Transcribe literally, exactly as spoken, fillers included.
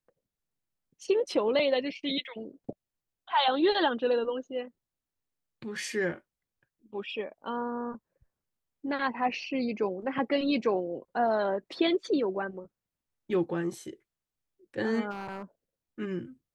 星球类的，这是一种太阳、月亮之类的东西？不是。不是，嗯、那它是一种，那它跟一种呃天气有关吗？有关系，跟呃，嗯